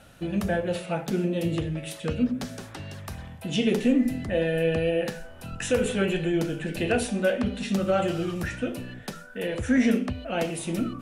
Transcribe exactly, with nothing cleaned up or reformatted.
Ben biraz farklı ürünleri incelemek istiyordum. Gillette'in e, kısa bir süre önce duyurdu Türkiye'de. Aslında yurt dışında daha önce duyurmuştu. E, Fusion ailesinin